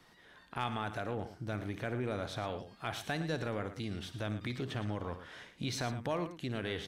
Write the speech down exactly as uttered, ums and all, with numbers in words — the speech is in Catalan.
A Mataró, d'en Ricard Viladesau, Estany de Travertins, d'en Pitu Chamorro, i Sant Pol Quinoresc,